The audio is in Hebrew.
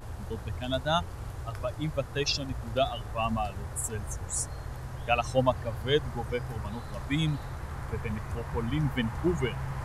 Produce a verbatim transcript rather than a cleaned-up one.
עומדות בקנדה ארבעים ותשע נקודה ארבע מעלות צלזיוס. גל החום הכבד גובה קורבנות רבים, ובמטרופולין ונקובר